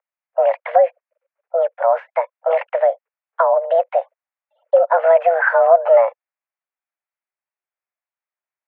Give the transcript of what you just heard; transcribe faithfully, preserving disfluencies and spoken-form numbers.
Мертвы? Не просто мертвы, а убиты. Им овладела холодная,